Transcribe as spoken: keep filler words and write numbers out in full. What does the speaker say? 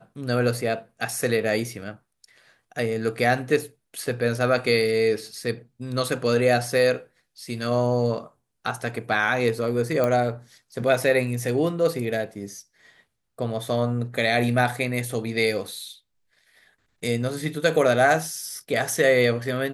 una velocidad aceleradísima. Eh, lo que antes se pensaba que se, no se podría hacer sino hasta que pagues o algo así, ahora se puede hacer en segundos y gratis, como son crear imágenes o videos. Eh, no sé si tú te acordarás que hace aproximadamente